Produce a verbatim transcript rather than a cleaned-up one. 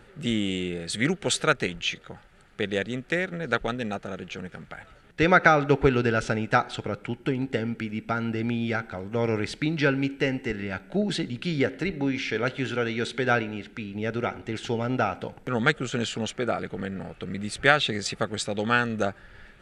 di sviluppo strategico per le aree interne da quando è nata la Regione Campania. Tema caldo quello della sanità, soprattutto in tempi di pandemia. Caldoro respinge al mittente le accuse di chi gli attribuisce la chiusura degli ospedali in Irpinia durante il suo mandato. Io non ho mai chiuso nessun ospedale, come è noto. Mi dispiace che si fa questa domanda